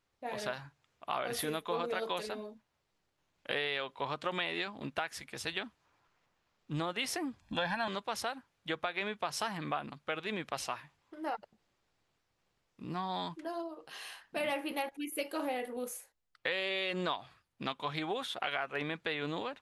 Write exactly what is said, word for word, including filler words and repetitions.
O claro. sea, a ver O si si uno coge escoge otra cosa, otro. eh, o coge otro medio, un taxi, qué sé yo. No dicen, lo dejan a uno pasar. Yo pagué mi pasaje en vano, perdí mi pasaje. No, No, no. Pero al final fuiste a coger bus. eh, no, no cogí bus, agarré y me pedí un Uber.